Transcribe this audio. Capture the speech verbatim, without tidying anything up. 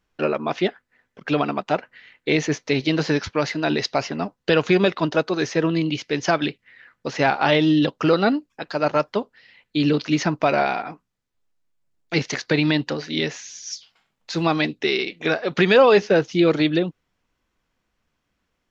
a la mafia, porque lo van a matar, es este, yéndose de exploración al espacio, ¿no? Pero firma el contrato de ser un indispensable. O sea, a él lo clonan a cada rato y lo utilizan para este, experimentos y es sumamente... gra- Primero es así horrible,